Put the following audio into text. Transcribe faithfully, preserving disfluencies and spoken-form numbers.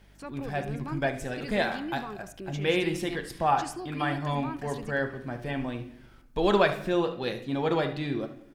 We've had people come back and say, like, okay, I, I, I made a sacred spot in my home for prayer with my family, but what do I fill it with? You know, what do I do?